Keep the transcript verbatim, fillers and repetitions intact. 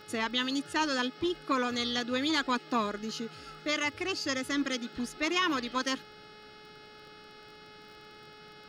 Abbiamo iniziato dal piccolo nel duemilaquattordici per crescere sempre di più. Speriamo di poter